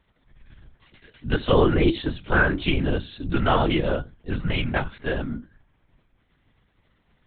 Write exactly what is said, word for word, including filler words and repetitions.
The solanaceous plant genus Dunalia is named after him.